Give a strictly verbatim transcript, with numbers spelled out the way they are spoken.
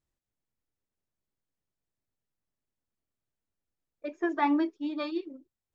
axis bank में थी नहीं,